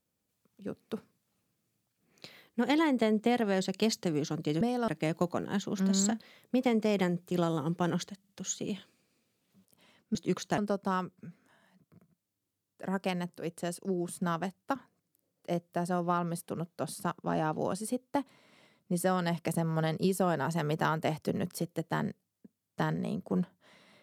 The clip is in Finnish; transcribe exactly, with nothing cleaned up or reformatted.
juttu. No eläinten terveys ja kestävyys on tietysti meillä tärkeä kokonaisuus mm-hmm. tässä. Miten teidän tilalla on panostettu siihen? Yksi on tota, rakennettu itse asiassa uusi navetta, että se on valmistunut tuossa vajaa vuosi sitten. Niin se on ehkä semmoinen isoin asia, mitä on tehty nyt sitten tämän, tämän niin kuin